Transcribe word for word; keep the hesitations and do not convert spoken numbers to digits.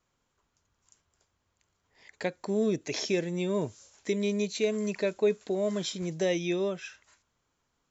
какую то херню ты мне ничем никакой помощи не даешь